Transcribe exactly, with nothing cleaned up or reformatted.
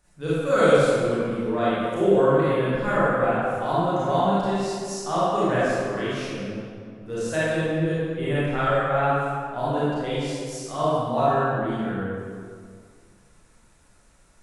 The first would be right form in a paragraph on the dramatists of the Restoration, the second in a paragraph on the tastes of modern readers.